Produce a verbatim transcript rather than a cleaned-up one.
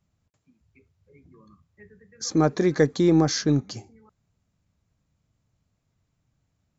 смотри какие машинки